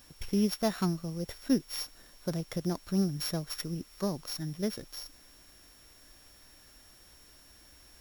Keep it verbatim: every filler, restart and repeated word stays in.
appeased their hunger with fruits, for they could not bring themselves to eat frogs and lizards.